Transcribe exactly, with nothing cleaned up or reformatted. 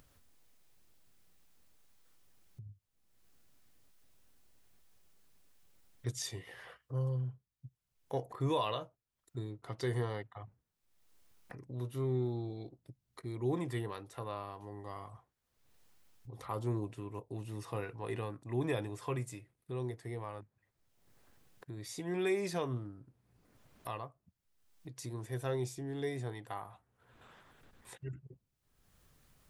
그치. 어, 어, 그거 알아? 그, 갑자기 생각하니까. 우주, 그, 론이 되게 많잖아. 뭔가, 뭐 다중우주, 우주설, 뭐 이런, 론이 아니고 설이지. 그런 게 되게 많은. 그, 시뮬레이션, 알아? 지금 세상이 시뮬레이션이다.